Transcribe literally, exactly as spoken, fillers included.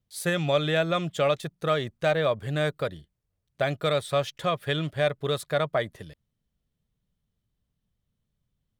ସେ ମଲୟାଲମ ଚଳଚ୍ଚିତ୍ର 'ଇତା'ରେ ଅଭିନୟ କରି ତାଙ୍କର ଷଷ୍ଠ ଫିଲ୍ମଫେୟାର ପୁରସ୍କାର ପାଇଥିଲେ ।